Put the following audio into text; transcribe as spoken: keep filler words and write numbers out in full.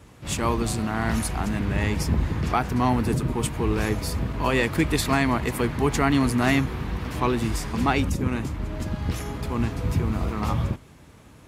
Shoulders and arms, and then legs. But at the moment it's a push-pull legs. Oh yeah, quick disclaimer, if I butcher anyone's name, apologies. I might tune it, tune it, tune it, I don't know.